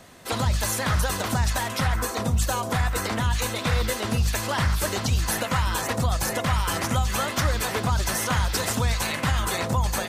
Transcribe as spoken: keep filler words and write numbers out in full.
The like the sounds of the flashback track with the new style rap. If they're not in the air, then it needs to clap. For the G's, the rise, the clubs, the vibes, love, love, trip. Everybody decide just sweat and pound it, bump it,